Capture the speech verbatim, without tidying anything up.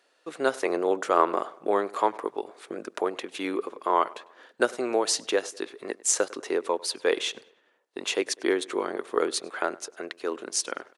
Of nothing in all drama more incomparable from the point of view of art, nothing more suggestive in its subtlety of observation, than Shakespeare's drawing of Rosencrantz and Guildenstern.